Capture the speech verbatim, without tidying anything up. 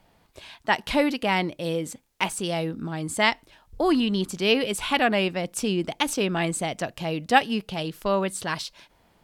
That code again is S E O Mindset. All you need to do is head on over to the S E O mindset dot co dot uk forward slash